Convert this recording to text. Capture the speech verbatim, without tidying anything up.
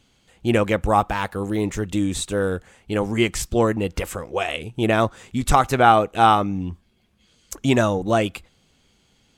you know, get brought back or reintroduced or, you know, re-explored in a different way. You know, you talked about, um, you know, like